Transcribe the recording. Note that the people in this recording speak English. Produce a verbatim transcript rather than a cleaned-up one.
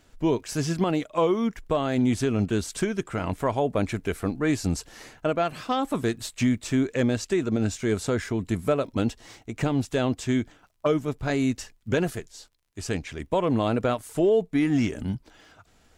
books. This is money owed by New Zealanders to the Crown for a whole bunch of different reasons. And about half of it's due to M S D, the Ministry of Social Development. It comes down to overpaid benefits, essentially. Bottom line, about four billion dollars